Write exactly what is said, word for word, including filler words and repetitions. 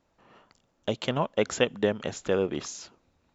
I cannot accept them as terrorists